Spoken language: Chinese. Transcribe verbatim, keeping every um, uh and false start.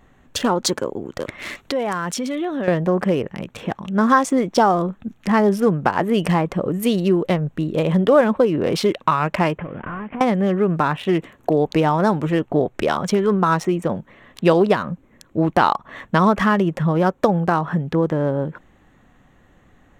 跳这个舞的。对啊，其实任何人都可以来跳。然后它是叫它的 Zumba Z 开头 Z U M B A， 很多人会以为是 R 开头的 R 开的那个 Zumba 是国标，那我们不是国标。其实 Zumba 是一种有氧舞蹈，然后它里头要动到很多的